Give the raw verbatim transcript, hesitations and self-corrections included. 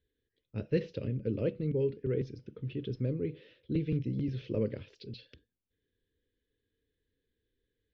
At this time, a lightning bolt erases the computer's memory, leaving the user flabbergasted.